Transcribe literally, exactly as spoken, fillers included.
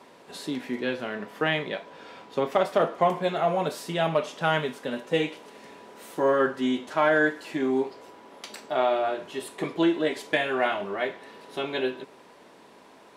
Let's see if you guys are in the frame. Yeah. So if I start pumping, I want to see how much time it's going to take for the tire to uh, just completely expand around, right? So I'm going to